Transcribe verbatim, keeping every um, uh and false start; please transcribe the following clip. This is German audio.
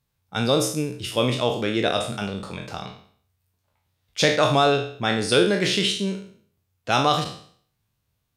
Ansonsten, ich freue mich auch über jede Art von anderen Kommentaren. Checkt auch mal meine Söldnergeschichten. Da mache ich